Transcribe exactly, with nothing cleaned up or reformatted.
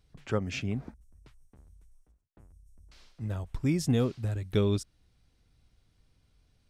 drum machine. Now please note that it goes